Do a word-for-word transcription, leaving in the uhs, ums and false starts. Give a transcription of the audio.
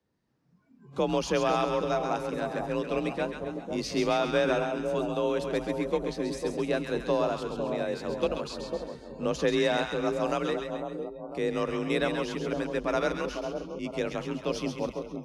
cómo se va a abordar la financiación autonómica y si va a haber algún fondo específico que se distribuya entre todas las comunidades autónomas. No sería razonable que nos reuniéramos simplemente para vernos y que los asuntos importantes